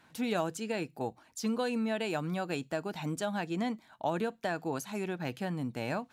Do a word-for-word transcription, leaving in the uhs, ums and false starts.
둘 여지가 있고 증거인멸의 염려가 있다고 단정하기는 어렵다고 사유를 밝혔는데요.